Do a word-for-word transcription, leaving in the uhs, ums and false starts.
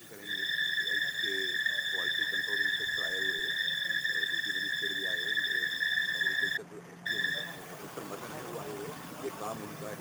काम उनका है।